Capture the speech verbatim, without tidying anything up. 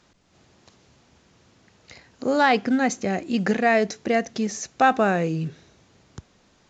лайк настя играют в прятки с папой